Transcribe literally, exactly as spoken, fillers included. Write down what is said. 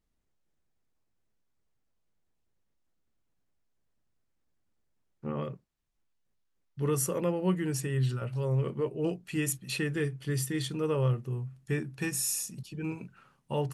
Ha, burası ana baba günü seyirciler falan. Ve o P S şeyde PlayStation'da da vardı o. Pe- PES iki bin altı